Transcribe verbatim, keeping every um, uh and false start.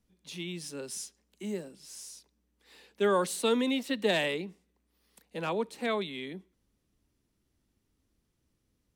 Jesus is. There are so many today, and I will tell you,